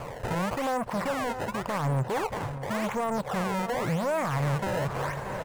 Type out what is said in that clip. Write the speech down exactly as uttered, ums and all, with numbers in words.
단순한 구성 목표가 아니고 진지한 고민과 이해 아니고